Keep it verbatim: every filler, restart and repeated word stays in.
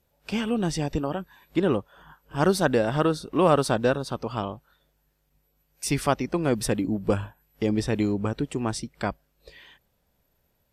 Kayak lu nasihatin orang gini loh, harus ada harus lu harus sadar satu hal, sifat itu nggak bisa diubah, yang bisa diubah tuh cuma sikap.